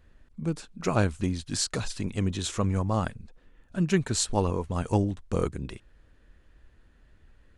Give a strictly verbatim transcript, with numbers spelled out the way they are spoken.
But drive these disgusting images from your mind, and drink a swallow of my old Burgundy.